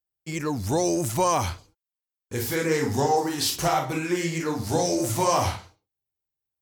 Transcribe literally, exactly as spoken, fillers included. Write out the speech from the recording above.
the Rover. If it ain't Rory, it's probably the Rover.